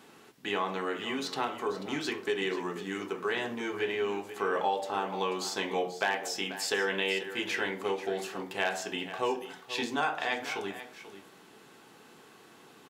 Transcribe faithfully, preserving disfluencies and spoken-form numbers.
Beyond the reviews, time for a music video review. The brand new video for All Time Low's single Backseat Serenade, featuring vocals from Cassadee Pope. She's not actually